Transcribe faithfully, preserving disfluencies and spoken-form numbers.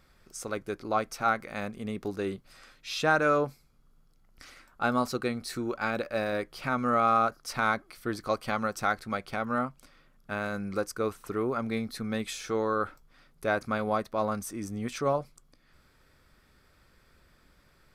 select the light tag and enable the shadow. I'm also going to add a camera tag, physical camera tag to my camera. And let's go through. I'm going to make sure that my white balance is neutral.